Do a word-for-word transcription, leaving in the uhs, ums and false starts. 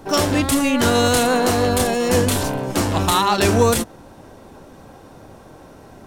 Come between us, Hollywood.